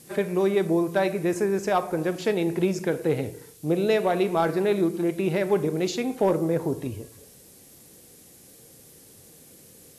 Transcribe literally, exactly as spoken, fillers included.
फिर लो ये बोलता है कि जैसे जैसे आप कंजम्पशन इंक्रीज करते हैं मिलने वाली मार्जिनल यूटिलिटी है वो डिमिनिशिंग फॉर्म में होती है।